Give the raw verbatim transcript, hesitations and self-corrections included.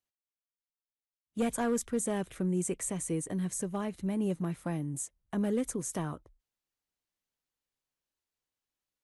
Yet I was preserved from these excesses and have survived many of my friends, am a little stout,